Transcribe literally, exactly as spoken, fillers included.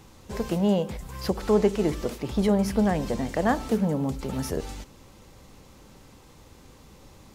時に即答できる人って非常に少ないんじゃないかなっていうふうに思っています。